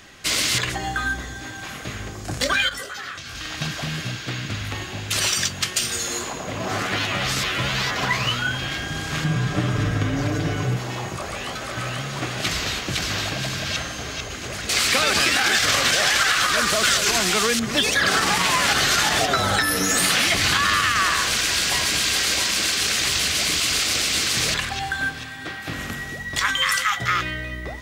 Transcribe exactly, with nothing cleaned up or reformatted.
Stronger in this.